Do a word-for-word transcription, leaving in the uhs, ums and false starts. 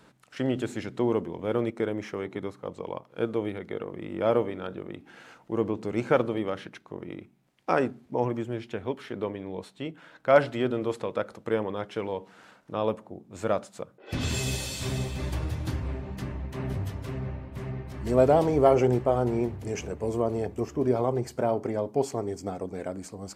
Všimnite si, že to urobilo Veronike Remišovej, keď dochádzala, Edovi Hegerovi, Jarovi Naďovi, urobil to Richardovi Vašečkovi. Aj mohli by sme ešte hlbšie do minulosti. Každý jeden dostal takto priamo na čelo nálepku zradca. Milé dámy, vážení páni, dnešné pozvanie do štúdia hlavných správ prijal poslanec Národnej rady Slovenskej